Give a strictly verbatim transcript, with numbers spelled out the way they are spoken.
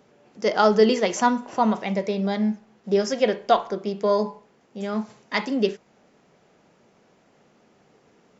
the elderly like some form of entertainment they also get to talk to people you know I think they